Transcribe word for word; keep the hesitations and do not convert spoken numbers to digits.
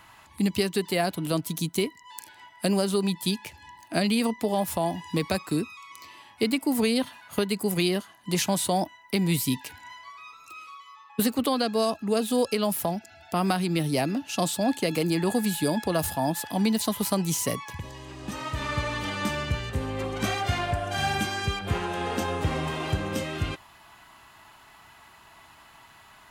une pièce de théâtre de l'Antiquité, un oiseau mythique, un livre pour enfants, mais pas que, et découvrir, redécouvrir des chansons et musiques. Nous écoutons d'abord L'oiseau et l'enfant par Marie-Myriam, chanson qui a gagné l'Eurovision pour la France en dix-neuf cent soixante-dix-sept.